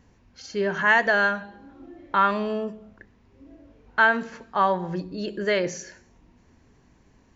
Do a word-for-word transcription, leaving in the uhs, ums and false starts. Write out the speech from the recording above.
She had an enough of this.